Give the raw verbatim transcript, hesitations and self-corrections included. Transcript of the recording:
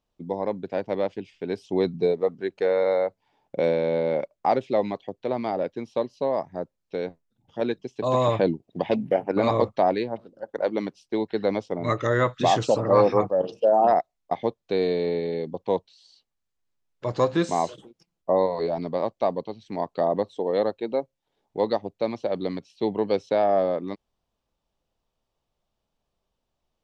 البهارات بتاعتها بقى فلفل اسود، بابريكا. آه عارف لو ما تحط لها معلقتين صلصة هتخلي التست بتاعها اه حلو. وبحب ان انا اه احط عليها في الاخر قبل ما تستوي كده مثلا ما جربتش بعشر دقايق الصراحة. ربع ساعة، احط آه، بطاطس مع بطاطس. صوص. اه يعني بقطع بطاطس مكعبات صغيرة كده، واجي احطها مثلا قبل ما تستوي بربع ساعة